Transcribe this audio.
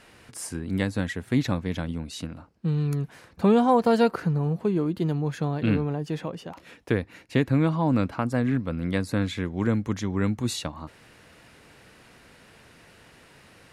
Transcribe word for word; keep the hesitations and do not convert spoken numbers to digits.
词应该算是非常非常用心了。嗯，藤原浩大家可能会有一点点陌生啊，有人们来介绍一下。对，其实藤原浩呢，他在日本呢应该算是无人不知无人不晓哈。